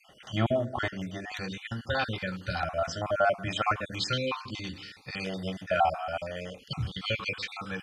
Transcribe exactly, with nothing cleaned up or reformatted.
chiunque gli chiedeva di cantare, cantava, se uno aveva bisogno di soldi, eh, gli dava, eh, mi ricordo che